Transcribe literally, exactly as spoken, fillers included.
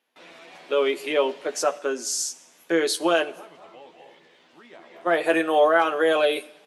Louis Hill picks up his first win. Great hitting all around, really.